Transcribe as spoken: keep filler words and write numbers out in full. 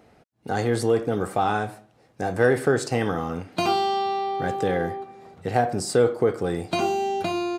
Now here's lick number five. That very first hammer on, right there, it happens so quickly.